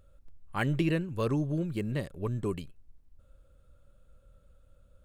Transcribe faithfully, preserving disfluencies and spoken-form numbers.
அண்டிரன் வரூஉம் என்ன ஒண்டொடி